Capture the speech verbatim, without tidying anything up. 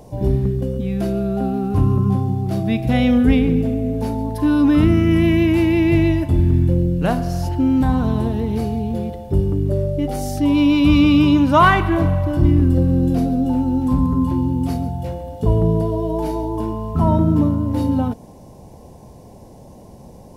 You became real to me last night. It seems I dreamt of you all, all my life.